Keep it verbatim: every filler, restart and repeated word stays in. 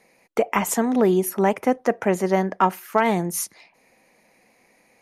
The Assembly selected the President of France.